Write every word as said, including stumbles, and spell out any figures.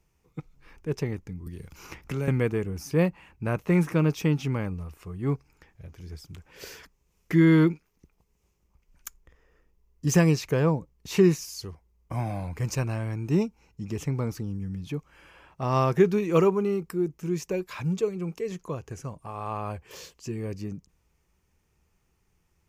떼창했던 곡이에요. 글렌 메데로스의 Nothing's Gonna Change My Love For You 들으셨습니다. 그 이상희 씨가요. 실수. 어, 괜찮아요, 한디. 이게 생방송의 묘미죠. 아, 그래도 여러분이 그 들으시다가 감정이 좀 깨질 것 같아서 아, 제가 이제